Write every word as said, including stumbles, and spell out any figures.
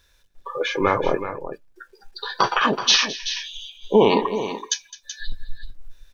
Push him out like, ouch. Mm.